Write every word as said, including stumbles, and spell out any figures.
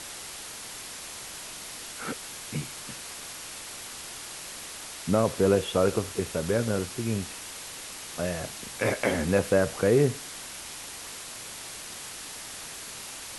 Não, pela história que eu fiquei sabendo, era o seguinte. É, nessa época aí,